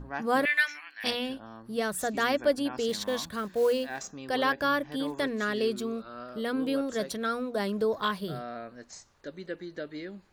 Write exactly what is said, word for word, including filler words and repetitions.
वर्णम ऐं या सदाइप जी पेशकश खां पोइ कलाकार कीर्तन नाले जूं लंबियूं रचनाऊं ॻाईंदो आहे।